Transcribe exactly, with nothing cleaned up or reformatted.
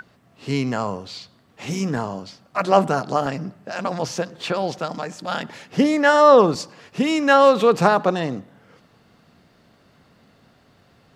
He knows. He knows. I love that line. That almost sent chills down my spine. He knows. He knows what's happening.